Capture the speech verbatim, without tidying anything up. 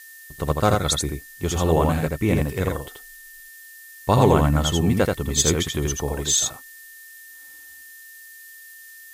tarkasti, jos haluaa nähdä pienet erot. Paholainen asuu mitättömissä yksityiskohdissa.